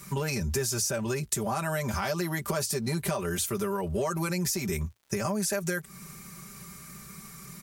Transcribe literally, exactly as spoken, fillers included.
assembly and disassembly to honoring highly requested new colors for their award-winning seating, they always have their